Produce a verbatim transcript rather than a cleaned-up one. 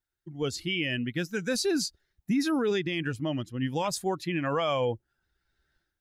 was he in? Because this is these are really dangerous moments when you've lost fourteen in a row.